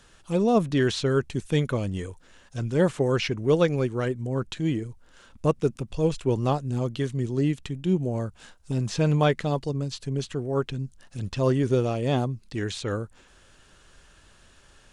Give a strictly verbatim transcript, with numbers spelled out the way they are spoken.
I love, dear sir, to think on you, and therefore should willingly write more to you, but that the post will not now give me leave to do more than send my compliments to Mister Wharton, and tell you that I am, dear sir,